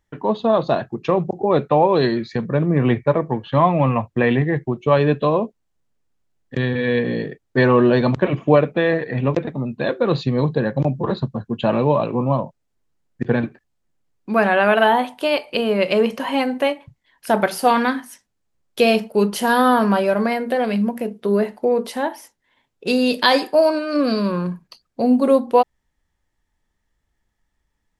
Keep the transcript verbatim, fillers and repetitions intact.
cosa, o sea, escucho un poco de todo y siempre en mi lista de reproducción o en los playlists que escucho hay de todo. Eh, pero lo- digamos que el fuerte es lo que te comenté, pero sí me gustaría como por eso, pues escuchar algo, algo nuevo, diferente. Bueno, la verdad es que eh, he visto gente, o sea, personas que escuchan mayormente lo mismo que tú escuchas y hay un, un grupo